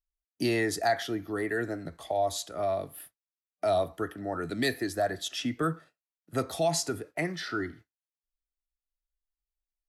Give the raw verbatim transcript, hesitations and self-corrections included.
is actually greater than the cost of, of brick and mortar. The myth is that it's cheaper. The cost of entry